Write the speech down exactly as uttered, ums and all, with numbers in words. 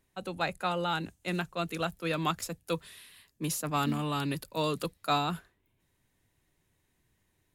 vaikka ollaan ennakkoon tilattu ja maksettu, missä vaan ollaan nyt oltukaan.